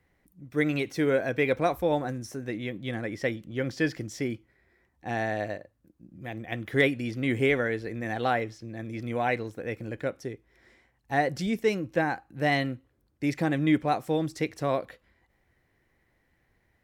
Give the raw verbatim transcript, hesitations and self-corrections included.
bringing it to a, a bigger platform, and so that you you know, like you say, youngsters can see uh, and and create these new heroes in their lives and, and these new idols that they can look up to. Uh, do you think that then these kind of new platforms, TikTok,